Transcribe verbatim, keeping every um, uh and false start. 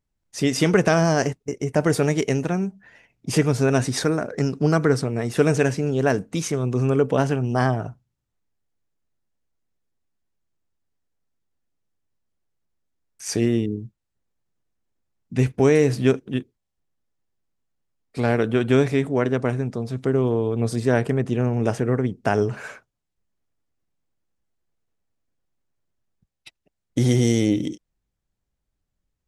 Sí, siempre está e- e- esta persona que entran y se concentran así sola en una persona y suelen ser así nivel altísimo, entonces no le puedo hacer nada. Sí. Después, yo, yo- claro, yo, yo dejé de jugar ya para este entonces, pero no sé si sabes que me tiran un láser orbital. Y